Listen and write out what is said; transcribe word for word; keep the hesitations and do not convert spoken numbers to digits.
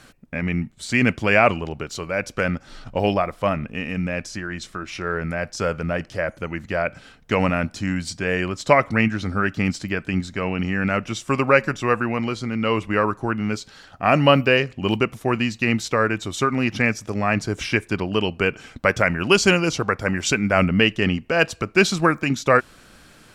I mean, seeing it play out a little bit. So that's been a whole lot of fun in, in that series for sure. And that's uh, the nightcap that we've got going on Tuesday. Let's talk Rangers and Hurricanes to get things going here. Now, just for the record, so everyone listening knows, we are recording this on Monday, a little bit before these games started. So certainly a chance that the lines have shifted a little bit by the time you're listening to this or by the time you're sitting down to make any bets. But this is where things start.